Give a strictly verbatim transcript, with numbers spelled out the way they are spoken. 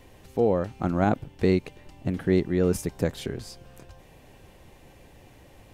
four. Unwrap, bake, and create realistic textures.